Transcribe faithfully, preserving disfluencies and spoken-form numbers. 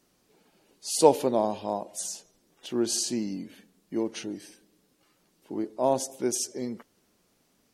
Soften our hearts to receive your truth. For we ask this in